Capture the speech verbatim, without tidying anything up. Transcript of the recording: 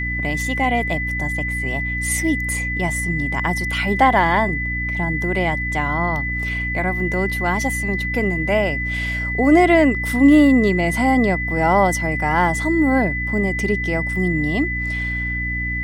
노래 시가렛 애프터 섹스의 스위트였습니다. 아주 달달한 그런 노래였죠. 여러분도 좋아하셨으면 좋겠는데 오늘은 궁이님의 사연이었고요. 저희가 선물 보내드릴게요. 궁이님.